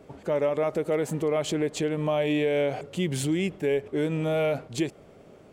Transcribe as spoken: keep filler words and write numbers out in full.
care arată care sunt orașele cele mai chibzuite în gestiune